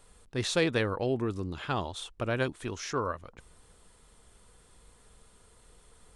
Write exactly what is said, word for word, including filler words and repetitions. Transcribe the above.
They say they are older than the house, but I don't feel sure of it.